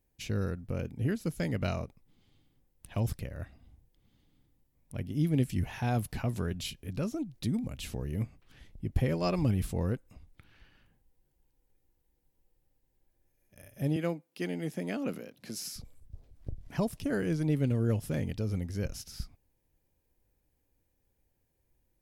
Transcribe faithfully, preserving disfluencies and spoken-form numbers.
insured. But here's the thing about healthcare. Like, even if you have coverage, it doesn't do much for you. You pay a lot of money for it, and you don't get anything out of it because healthcare isn't even a real thing. It doesn't exist.